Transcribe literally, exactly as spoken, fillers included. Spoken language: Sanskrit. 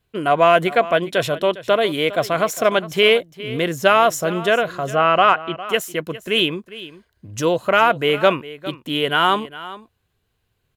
नवाधिकपञ्चशतोत्तरएकसहस्रमध्ये मिर्ज़ा सञ्जर् हज़ारा इत्यस्य पुत्रीं जोह्रा बेगम् इत्येनां